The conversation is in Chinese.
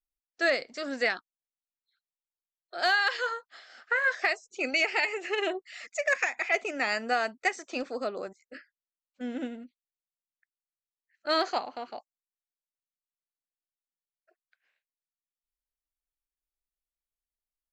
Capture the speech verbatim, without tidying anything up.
对，就是这样。啊啊，还是挺厉害的，这个还还挺难的，但是挺符合逻辑的。嗯嗯嗯，好好好。